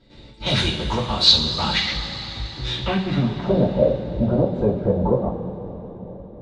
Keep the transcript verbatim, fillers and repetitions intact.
heavy grass and rush. I can trim also trim grass.